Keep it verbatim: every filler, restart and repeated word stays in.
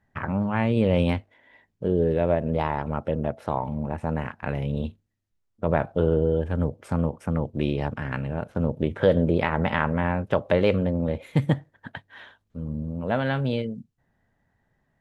ขังไว้อะไรเงี้ยเออก็บรรยายออกมาเป็นแบบสองลักษณะอะไรอย่างนี้ก็แบบเออสนุกสนุกสนุกดีครับอ่านก็สนุกดีเพลินดีอ่านไม่อ่านมาจบไปเล่มหนึ่งเลยอืมแล้วมันแล้วมี